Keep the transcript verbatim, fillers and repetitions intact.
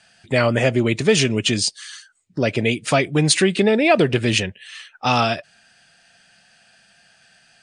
now in the heavyweight division, which is like an eight fight win streak in any other division. Uh,